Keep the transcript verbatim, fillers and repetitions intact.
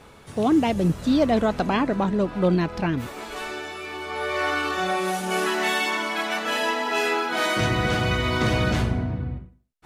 ព័ន្ធដែលបញ្ជាដោយរដ្ឋបាលរបស់លោក Donald Trump